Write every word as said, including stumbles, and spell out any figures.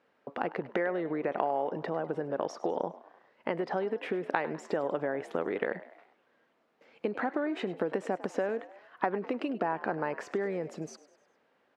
I could barely read at all until I was in middle school, and to tell you the truth, I'm still a very slow reader. In preparation for this episode, I've been thinking back on my experience in school